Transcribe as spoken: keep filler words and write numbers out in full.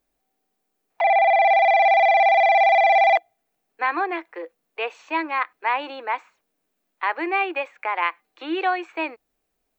まもなく列車が参ります。危ないですから黄色い線